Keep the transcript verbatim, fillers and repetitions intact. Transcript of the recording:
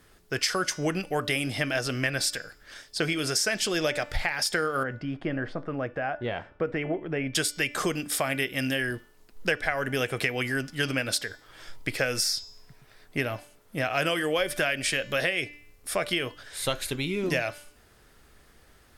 the church wouldn't ordain him as a minister. So he was essentially like a pastor or a deacon or something like that. Yeah. But they they just they couldn't find it in their their power to be like, okay, well you're you're the minister, because, you know, yeah, I know your wife died and shit, but hey, fuck you. Sucks to be you. Yeah.